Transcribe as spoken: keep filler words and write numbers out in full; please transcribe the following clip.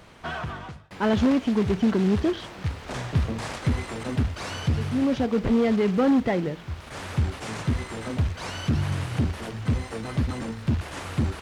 A las nueve y cincuenta y cinco minutos recibimos la compañía de Bonnie Tyler.